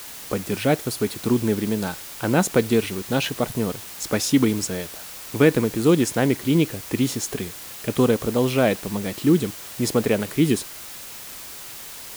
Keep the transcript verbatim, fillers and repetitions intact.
поддержать вас в эти трудные времена. А нас поддерживают наши партнеры. Спасибо им за это. В этом эпизоде с нами клиника «Три сестры», которая продолжает помогать людям, несмотря на кризис,